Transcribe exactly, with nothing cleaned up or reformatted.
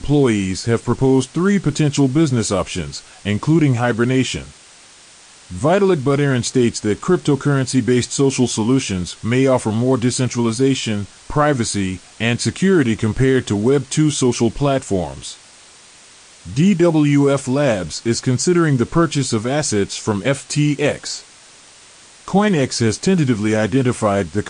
Employees have proposed three potential business options, including hibernation. Vitalik Buterin states that cryptocurrency-based social solutions may offer more decentralization, privacy, and security compared to Web two social platforms. D W F Labs is considering the purchase of assets from F T X. CoinEx has tentatively identified the